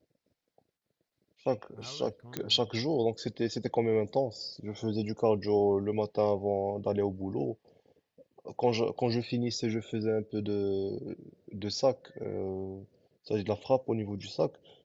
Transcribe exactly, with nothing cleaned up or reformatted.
Chaque, Ah ouais, quand chaque, même. chaque jour, donc c'était, c'était quand même intense. Je faisais du cardio le matin avant d'aller au boulot. Quand je, quand je finissais, je faisais un peu de, de sac, euh, ça, de la frappe au niveau du sac.